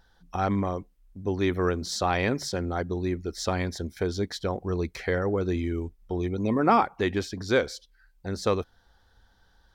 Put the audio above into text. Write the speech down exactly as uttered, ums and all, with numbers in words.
I'm a believer in science, and I believe that science and physics don't really care whether you believe in them or not. They just exist. And so the